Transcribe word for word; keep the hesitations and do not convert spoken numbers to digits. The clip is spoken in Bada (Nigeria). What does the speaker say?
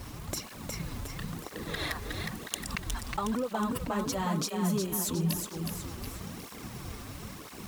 Anglo bang paja Jesus.